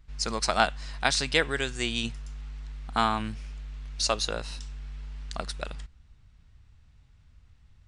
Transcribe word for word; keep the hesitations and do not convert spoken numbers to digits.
So it looks like that. Actually, get rid of the um, subsurf. That looks better.